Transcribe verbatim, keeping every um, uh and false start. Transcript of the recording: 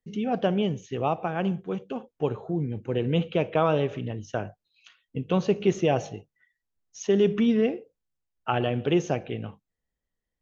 también se va a pagar impuestos por junio, por el mes que acaba de finalizar. Entonces, ¿qué se hace? Se le pide a la empresa que nos